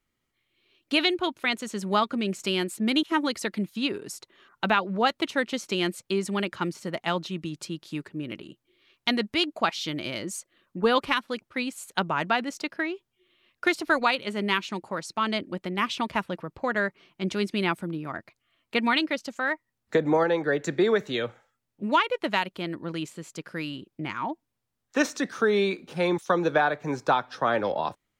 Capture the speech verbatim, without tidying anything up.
Given Pope Francis's welcoming stance, many Catholics are confused about what the Church's stance is when it comes to the L G B T Q community. And the big question is, will Catholic priests abide by this decree? Christopher White is a national correspondent with the National Catholic Reporter and joins me now from New York. Good morning, Christopher. Good morning. Great to be with you. Why did the Vatican release this decree now? This decree came from the Vatican's doctrinal office.